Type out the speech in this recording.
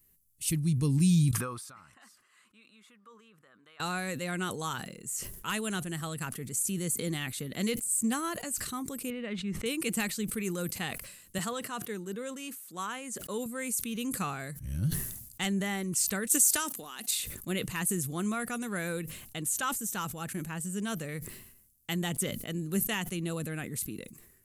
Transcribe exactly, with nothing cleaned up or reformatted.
Should we believe those signs? you, you should believe them. They are, they are not lies. I went up in a helicopter to see this in action, and it's not as complicated as you think. It's actually pretty low tech. The helicopter literally flies over a speeding car. Yeah. And then starts a stopwatch when it passes one mark on the road and stops the stopwatch when it passes another. And that's it. And with that, they know whether or not you're speeding.